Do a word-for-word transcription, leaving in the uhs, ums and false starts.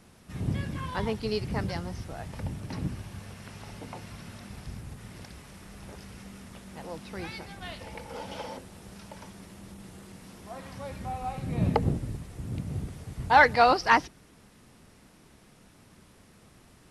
I think you need to come down this way. That little tree. There it goes. I